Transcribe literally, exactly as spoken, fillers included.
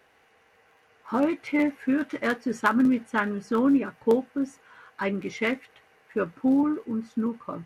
Heute führt er zusammen mit seinem Sohn Jakobus ein Geschäft für Pool und Snooker.